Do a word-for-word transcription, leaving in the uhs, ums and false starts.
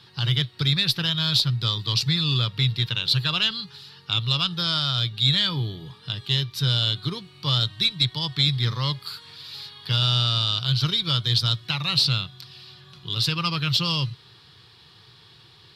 en aquest primer estrenes del dos mil vint-i-tres. Acabarem amb la banda Guineu, aquest grup d'indie pop i indie rock que ens arriba des de Terrassa. La seva nova cançó